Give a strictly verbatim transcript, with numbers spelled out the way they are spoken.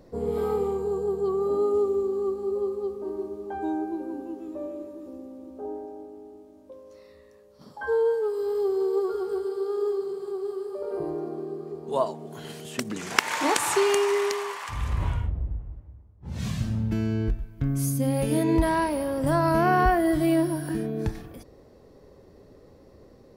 Waouh, sublime. Merci. Saying I love you.